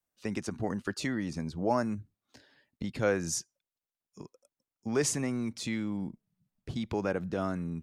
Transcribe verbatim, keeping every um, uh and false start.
think it's important for two reasons. One, because listening to people that have done